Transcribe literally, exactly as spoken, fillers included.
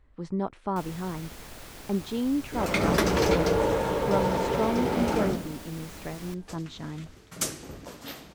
was not far behind, and Jean trudged up the hill, growing strong and rosy in the Australian sunshine.